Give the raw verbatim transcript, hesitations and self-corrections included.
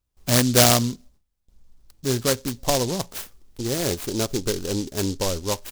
And um, there's a great big pile of rocks. Yeah, it's nothing but, and, and by rocks